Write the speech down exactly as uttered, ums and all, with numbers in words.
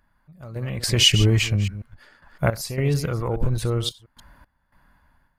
A Linux distribution, a series of open source